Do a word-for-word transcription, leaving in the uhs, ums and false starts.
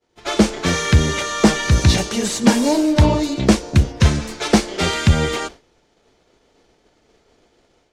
C'è più smania in noi.